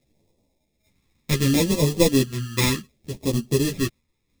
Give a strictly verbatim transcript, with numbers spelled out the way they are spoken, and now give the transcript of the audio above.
Además de las varias de Mumbai, los territorios